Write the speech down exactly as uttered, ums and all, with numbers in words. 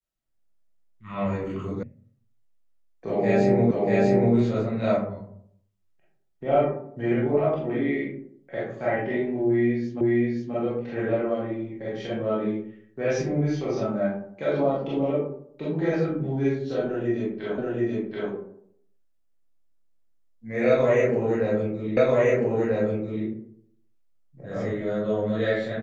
तो कैसी मूवी कैसी मूवीज पसंद है आपको? यार मेरे को ना थोड़ी एक्साइटिंग मूवीज मूवीज मतलब थ्रिलर वाली, एक्शन वाली, वैसी मूवीज पसंद है। क्या तुम्हारा तुम मतलब तुम कैसे मूवीज जनरली देखते हो जनरली देखते हो? मेरा तो भाई अपोजिट है बिल्कुल ही। मेरा तो भाई अपोजिट है बिल्कुल ही। जैसे कि मैं तो मुझे एक्शन